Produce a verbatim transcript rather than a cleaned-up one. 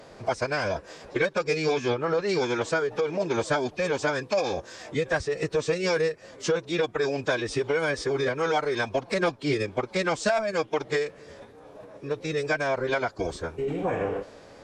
no pasa nada. Pero esto que digo yo, no lo digo, yo lo sabe todo el mundo, lo sabe usted, lo saben todos. Y estas, estos señores, yo quiero preguntarles si el problema de seguridad no lo arreglan, ¿por qué no quieren? ¿Por qué no saben o porque no tienen ganas de arreglar las cosas? Y bueno.